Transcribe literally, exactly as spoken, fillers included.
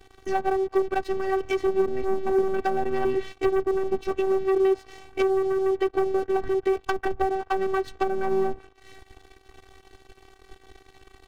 Zabrał pracę mają i sobie mismo para reales, es un mucho y muy feliz, es un momento cuando la gente acapara además para Navidad.